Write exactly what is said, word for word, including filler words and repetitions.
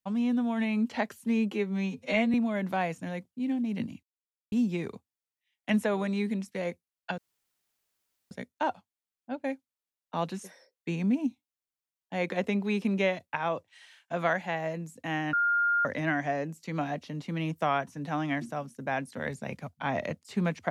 call me in the morning, text me, give me any more advice. And they're like, you don't need any. Be you. And so when you can just be like, I was like, oh, okay, I'll just be me. Like, I think we can get out of our heads and or in our heads too much and too many thoughts and telling ourselves the bad stories. Like, I, it's too much pressure.